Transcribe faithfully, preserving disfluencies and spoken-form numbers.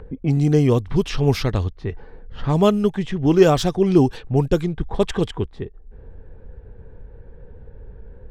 ইঞ্জিনে এই অদ্ভুত সমস্যাটা হচ্ছে। সামান্য কিছু বলে আশা করলেও মনটা কিন্তু খচখচ করছে।